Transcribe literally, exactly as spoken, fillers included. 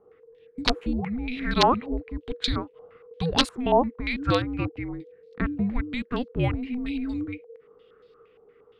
ਗਫੂਰ ਨੇ ਹੈਰਾਨ ਹੋ ਕੇ ਪੁੱਛਿਆ, ਤੂੰ ਅਸਮਾਨ ਤੇ ਜਾਏਗਾ ਕਿਵੇਂ? ਐਨੀ ਵੱਡੀ ਤਾਂ ਪੌੜੀ ਹੀ ਨਹੀਂ ਹੁੰਦੀ।